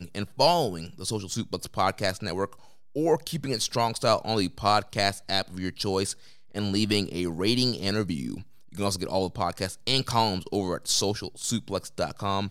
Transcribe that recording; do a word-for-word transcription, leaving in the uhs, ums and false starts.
and following the Social Suplex Podcast Network, or keeping it strong style on the podcast app of your choice and leaving a rating and review. You can also get all the podcasts and columns over at social suplex dot com.